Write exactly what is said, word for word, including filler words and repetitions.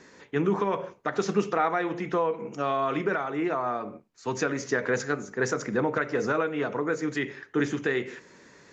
Jednoducho, takto sa tu správajú títo uh, liberáli a socialisti a kres, kresackí demokrati a zelení a progresívci, ktorí sú v tej